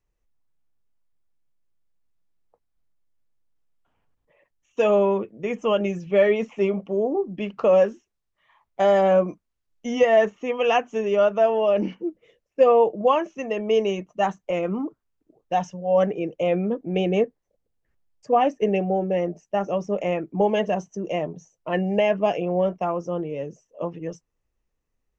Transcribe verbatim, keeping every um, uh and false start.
So this one is very simple because um yeah, similar to the other one. So once in a minute, that's M. That's one in M minutes. Twice in a moment, that's also M. Moment has two M's. And never in one thousand years, obviously.